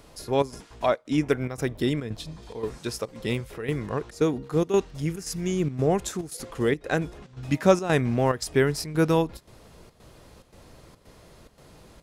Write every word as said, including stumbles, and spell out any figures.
was uh, either not a game engine or just a game framework. So Godot gives me more tools to create, and because I'm more experienced in Godot,